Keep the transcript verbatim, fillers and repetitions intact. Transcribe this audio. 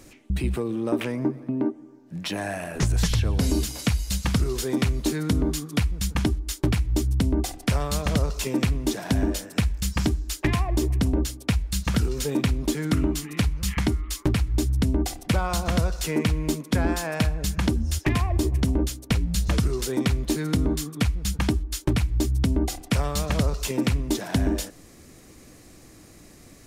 People loving, jazz that's showing, grooving to talking jazz, grooving to rocking jazz, grooving to talking jazz.